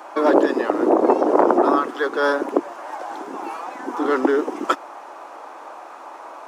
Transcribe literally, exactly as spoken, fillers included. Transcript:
കാറ്റ് തന്നെയാണ്. നമ്മുടെ നാട്ടിലൊക്കെ ഇത് കണ്ട്